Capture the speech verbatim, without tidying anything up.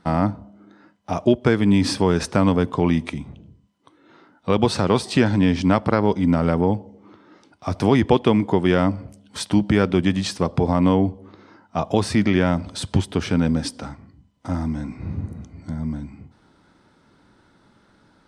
a, a upevni svoje stanové kolíky. Lebo sa roztiahneš napravo i naľavo a tvoji potomkovia vstúpia do dedičstva pohanov a osídlia spustošené mesta. Amen. Amen.